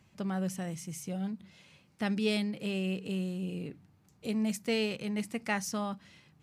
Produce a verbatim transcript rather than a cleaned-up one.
tomado esa decisión. También eh, eh, en, este, en este caso,